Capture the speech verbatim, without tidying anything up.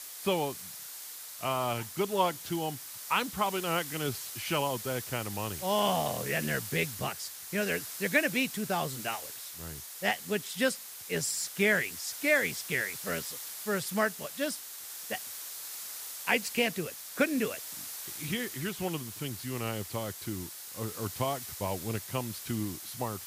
So uh, good luck to them. I'm probably not going to shell out that kind of money. Oh, and they're big bucks. You know, they're they're going to be two thousand dollars. Right. That which just is scary, scary, scary for a for a smartphone. Just that, I just can't do it. Couldn't do it. Here, here's one of the things you and I have talked to or, or talked about when it comes to smartphones.